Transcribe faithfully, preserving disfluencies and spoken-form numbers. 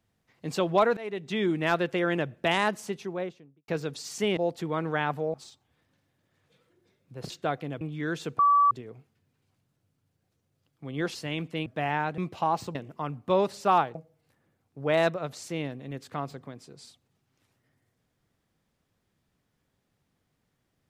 And so what are they to do now that they are in a bad situation because of sin to unravel? They're stuck in a you're supposed to do. When you're same thing, bad, impossible, on both sides, web of sin and its consequences.